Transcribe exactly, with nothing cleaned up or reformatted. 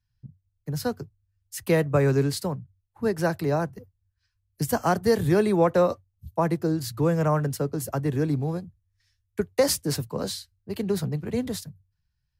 in a circle, scared by your little stone. Who exactly are they? Is there, are there really water particles going around in circles? Are they really moving? To test this, of course, we can do something pretty interesting.